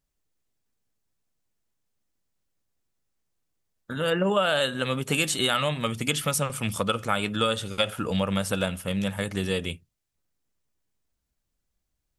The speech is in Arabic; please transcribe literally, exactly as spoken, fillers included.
اللي هو لما بيتاجرش، يعني هو ما بيتاجرش مثلا في المخدرات العادية، اللي هو شغال في القمار مثلا، فاهمني الحاجات اللي زي دي.